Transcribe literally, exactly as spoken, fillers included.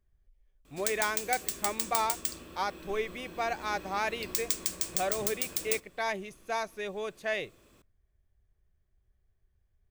मोइरांगक खम्बा आ थोइबी पर आधारित धरोहरिक एकटा हिस्सा सेहो छै।